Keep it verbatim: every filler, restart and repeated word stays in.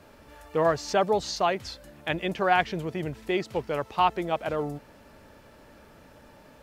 There are several sites and interactions with even Facebook that are popping up at a